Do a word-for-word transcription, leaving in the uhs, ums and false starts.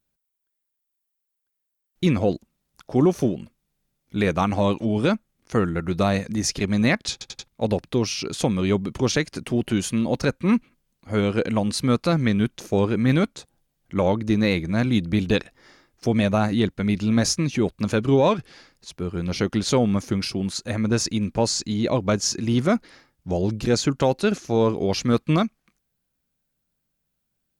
Innhold. Kolofon. Lederen har ordet. Føler du deg diskriminert? Adoptors sommerjobbprosjekt to tusen og tretten. Hør landsmøte minutt for minutt. Lag dine egne lydbilder. Få med deg hjelpemiddelmessen tjueåttende februar. Spørreundersøkelse om funksjonshemmedes innpass i arbeidslivet. Valgresultater for årsmøtene.